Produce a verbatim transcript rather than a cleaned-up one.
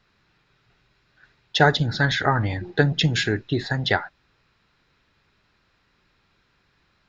嘉靖三十二年，登进士第三甲。